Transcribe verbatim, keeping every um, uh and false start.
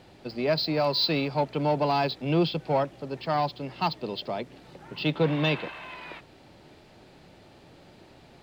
As the S C L C hoped to mobilize new support for the Charleston hospital strike, but she couldn't make it.